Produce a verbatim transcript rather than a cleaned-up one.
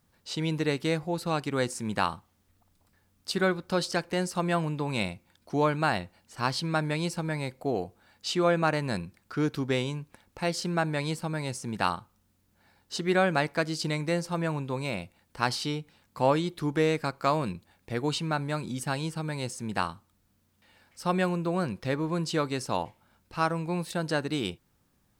시민들에게 호소하기로 했습니다. 칠월부터 시작된 서명운동에 구월 말 사십만 명이 서명했고 시월 말에는 그 두 배인 팔십만 명이 서명했습니다. 십일월 말까지 진행된 서명운동에 다시 거의 두 배에 가까운 백오십만 명 이상이 서명했습니다. 서명운동은 대부분 지역에서 파룬궁 수련자들이